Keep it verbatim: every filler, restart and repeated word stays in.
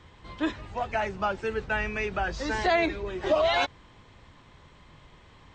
Fuck Icebox, every time made by Shine anyway.